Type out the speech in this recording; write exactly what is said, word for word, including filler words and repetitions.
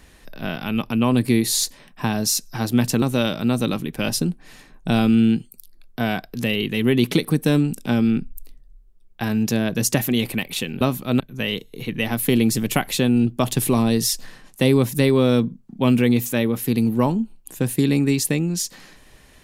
uh, Anonnegoose has has met another another lovely person. Um, uh, they they really click with them, um, and uh, there's definitely a connection. Love. They they have feelings of attraction. Butterflies. They were they were wondering if they were feeling wrong for feeling these things.